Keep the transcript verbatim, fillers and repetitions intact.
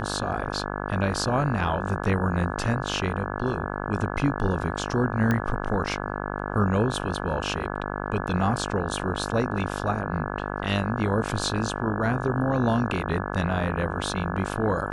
size, and I saw now that they were an intense shade of blue, with a pupil of extraordinary proportion. Her nose was well-shaped, but the nostrils were slightly flattened, and the orifices were rather more elongated than I had ever seen before.